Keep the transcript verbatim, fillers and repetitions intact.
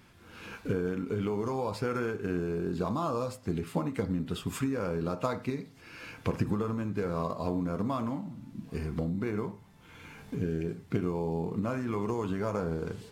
Eh, logró hacer eh, llamadas telefónicas mientras sufría el ataque, particularmente a, a un hermano, eh, bombero, eh, pero nadie logró llegar a,